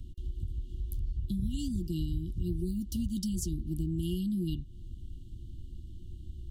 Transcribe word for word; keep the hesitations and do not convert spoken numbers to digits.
A while ago, I rode through the desert with a man who had